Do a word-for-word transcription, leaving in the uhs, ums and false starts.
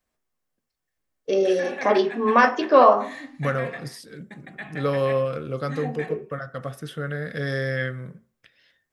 Eh, carismático. Bueno, s lo lo canto un poco para capaz te suene, em